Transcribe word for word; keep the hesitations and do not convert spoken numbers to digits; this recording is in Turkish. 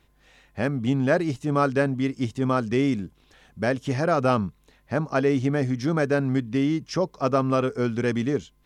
Hem binler ihtimalden bir ihtimal değil, belki her adam, hem aleyhime hücum eden müddei çok adamları öldürebilir.